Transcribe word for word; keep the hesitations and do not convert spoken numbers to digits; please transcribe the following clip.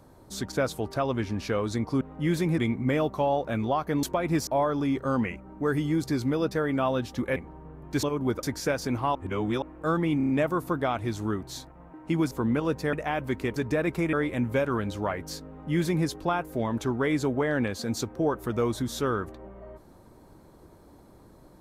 Successful television shows include using hitting Mail Call and Lock and Despite his R. Lee Ermey, where he used his military knowledge to explode with success in Hollywood. Ermey never forgot his roots. He was for military advocates a dedicated and veterans' rights, using his platform to raise awareness and support for those who served.